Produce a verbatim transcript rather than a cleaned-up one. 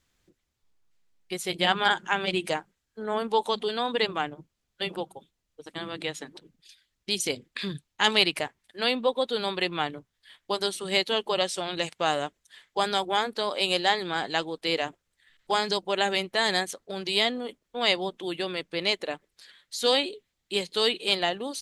que se llama América. No invoco tu nombre en vano. No invoco. Entonces, que no me queda acento. Dice, América, no invoco tu nombre en vano. Cuando sujeto al corazón la espada. Cuando aguanto en el alma la gotera. Cuando por las ventanas un día nu- nuevo tuyo me penetra. Soy y estoy en la luz